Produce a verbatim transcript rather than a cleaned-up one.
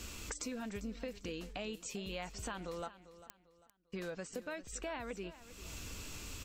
two hundred fifty, A T F Sandal, two of us are both scaredy.